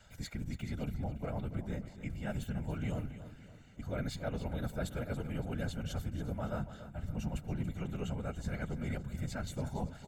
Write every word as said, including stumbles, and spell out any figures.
της κριτικής για το ρυθμό που πραγματοποιείται η διάθεση των εμβολίων. Η χώρα είναι σε καλό δρόμο για να φτάσει στο ένα εκατομμύριο εμβολιασμένους αυτή τη βδομάδα, αριθμός όμως πολύ μικρότερος από τα τέσσερα εκατομμύρια που είχε σαν στόχο